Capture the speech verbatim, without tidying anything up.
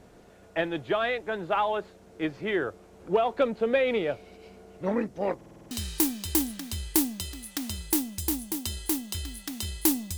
And the giant Gonzalez is here. Welcome to Mania. No me importa.